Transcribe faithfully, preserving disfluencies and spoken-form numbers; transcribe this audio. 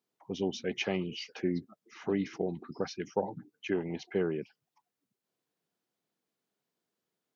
was also changed to free-form progressive rock during this period.